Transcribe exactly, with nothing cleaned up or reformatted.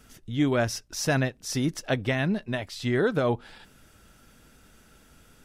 U S Senate seats again next year, though